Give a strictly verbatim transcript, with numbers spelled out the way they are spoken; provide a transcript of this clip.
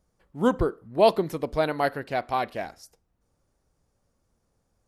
Rupert, welcome to the Planet Microcap podcast.